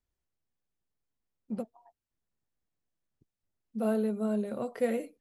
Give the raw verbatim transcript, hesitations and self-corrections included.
Va- Vale, vale, ok.